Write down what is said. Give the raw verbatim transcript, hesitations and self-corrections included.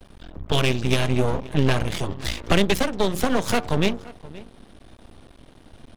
por el diario La Región. Para empezar, Gonzalo Jácome